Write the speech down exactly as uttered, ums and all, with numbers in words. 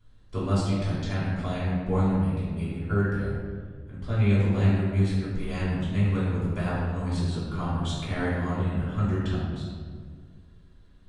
The lusty Titanic clang of boiler-making may be heard there, and plenty of the languid music of pianos mingling with the babbled noises of commerce carried on in a hundred tongues.